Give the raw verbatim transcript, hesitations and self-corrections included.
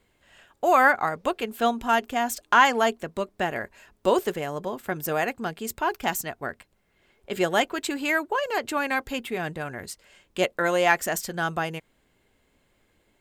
Or our book and film podcast, I Like the Book Better, both available from Zoetic Monkeys Podcast Network. If you like what you hear, why not join our Patreon donors? Get early access to non-binary